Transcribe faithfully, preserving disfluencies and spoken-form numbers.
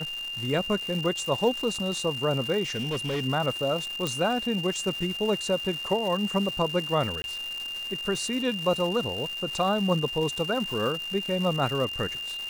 The epoch in which the hopelessness of renovation was made manifest was that in which the people accepted corn from the public granaries. It preceded but a little the time when the post of emperor became a matter of purchase.